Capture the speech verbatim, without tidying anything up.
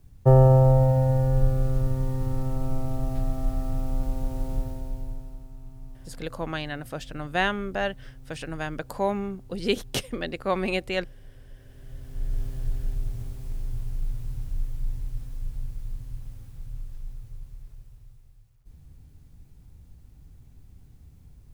Det skulle komma innan den första november. Första november kom och gick, men det kom inget el.